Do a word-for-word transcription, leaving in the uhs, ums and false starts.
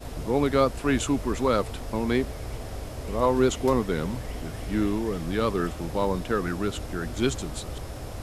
We've only got three supers left, Pony, but I'll risk one of them if you and the others will voluntarily risk your existences.